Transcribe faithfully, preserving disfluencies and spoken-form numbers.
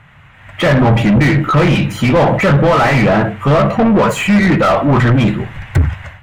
振动频率可以提供振波来源和通过区域的物质密度。